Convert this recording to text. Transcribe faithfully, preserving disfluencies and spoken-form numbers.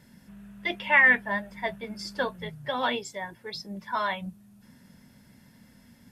The caravan had been stopped at Gaza for some time.